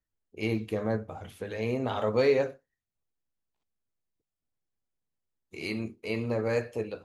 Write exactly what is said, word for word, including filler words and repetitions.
ايه الجماد بحرف العين؟ عربية. ايه إيه النبات اللي